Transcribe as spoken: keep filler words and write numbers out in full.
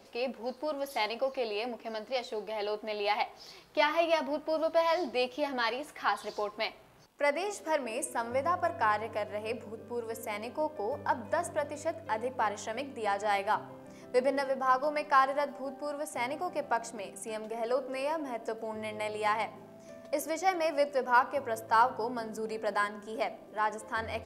के भूतपूर्व सैनिकों के लिए मुख्यमंत्री अशोक गहलोत ने लिया है। क्या है यह भूतपूर्व पहल, देखिए हमारी इस खास रिपोर्ट में। प्रदेश भर में संविदा पर कार्य कर रहे भूतपूर्व सैनिकों को अब दस प्रतिशत अधिक पारिश्रमिक दिया जाएगा। विभिन्न विभागों में कार्यरत भूतपूर्व सैनिकों के पक्ष में सीएम गहलोत ने यह महत्वपूर्ण निर्णय लिया है। इस विषय में वित्त विभाग के प्रस्ताव को मंजूरी प्रदान की है। राजस्थान